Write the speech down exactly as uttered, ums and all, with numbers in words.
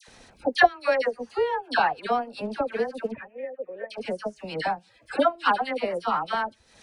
국정원에 대해서 후회한다 이런 인터뷰를 해서 좀 당내에서 논란이 됐었습니다. 그런 발언에 대해서 아마